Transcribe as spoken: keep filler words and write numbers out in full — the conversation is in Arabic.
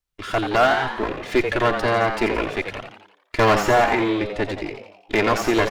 الخلاق الفكرة تلو الفكرة كوسائل للتجديد لنصل